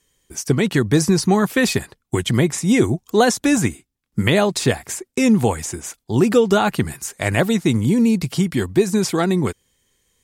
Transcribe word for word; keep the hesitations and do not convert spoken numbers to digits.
is to make your business more efficient, which makes you less busy. Mail checks, invoices, legal documents, and everything you need to keep your business running with